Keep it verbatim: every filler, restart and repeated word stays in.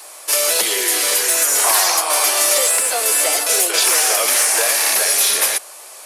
The Sunset Nation. The Sunset Nation.